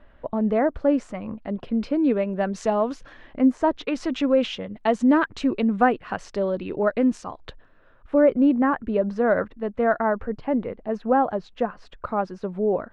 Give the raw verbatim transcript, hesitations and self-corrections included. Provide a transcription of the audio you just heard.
on their placing and continuing themselves in such a situation as not to invite hostility or insult, for it need not be observed that there are pretended as well as just causes of war.